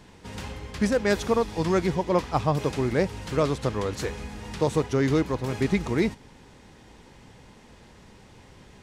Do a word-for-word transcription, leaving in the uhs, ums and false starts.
পিছে মেচখনত অনুৰাগীসকলক আশাহত কৰিলে ৰাজস্থান ৰয়েলছে। টছত জয়ী হৈ প্ৰথমে বেটিং কৰি